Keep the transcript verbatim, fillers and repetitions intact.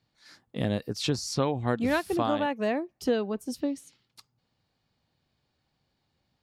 And it, it's just so hard You're to find. You're not going to go back there to what's his face?